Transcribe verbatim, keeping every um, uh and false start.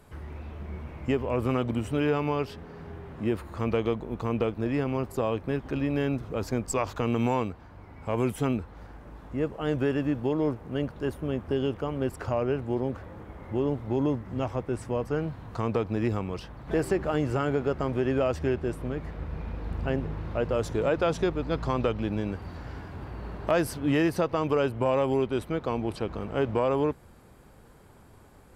Եվ արձանագրությունների համար եւ քանդակների համար ծաղիկներ կլինեն, այսինքն ծաղկանման հավերության եւ այն վերևի բոլոր մենք տեսնում ենք տեղեր կան մեծ քարեր, որոնք որոնք բոլոր նախատեսված են քանդակների համար։ Տեսեք այն զանգակատան վերևի աչքերը տեսնում եք, այն այդ աչքերը, այդ աչքերը պետք է քանդակ լինեն։ Այս երեսատան վրա այս բարավորը տեսնում եք ամբողջական, այդ բարավորը